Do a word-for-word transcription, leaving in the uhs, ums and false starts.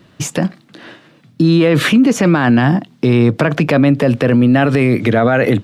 Y el fin de semana, eh, prácticamente al terminar de grabar el